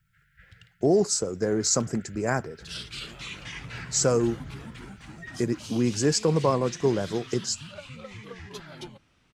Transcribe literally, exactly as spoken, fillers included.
Also, there is something to be added. So it, we exist on the biological level. It's